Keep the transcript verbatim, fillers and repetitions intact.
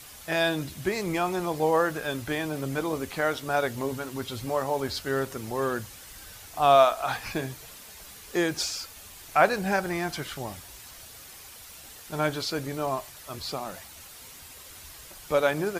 And being young in the Lord and being in the middle of the charismatic movement, which is more Holy Spirit than Word, uh, it's, I didn't have any answers for him. And I just said, you know, I'm sorry. But I knew that